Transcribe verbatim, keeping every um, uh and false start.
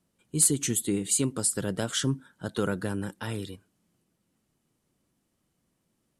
И сочувствие всем пострадавшим от урагана Айрин.